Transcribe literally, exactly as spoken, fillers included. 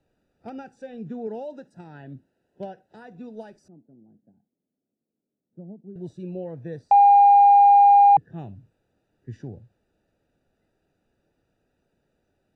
I'm not saying do it all the time, but I do like something like that. So hopefully we'll see more of this to come, for sure.